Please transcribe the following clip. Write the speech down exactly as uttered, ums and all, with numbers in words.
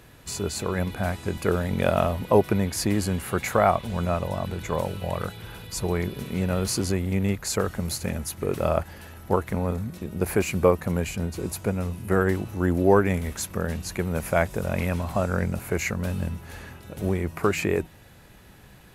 Are impacted during uh, opening season for trout. We're not allowed to draw water. So we, you know, this is a unique circumstance, but uh, working with the Fish and Boat Commission, it's, it's been a very rewarding experience given the fact that I am a hunter and a fisherman, and we appreciate